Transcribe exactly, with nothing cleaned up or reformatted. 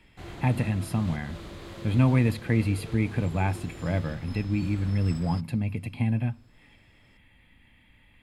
Had to end somewhere. There's no way this crazy spree could have lasted forever, and did we even really want to make it to Canada?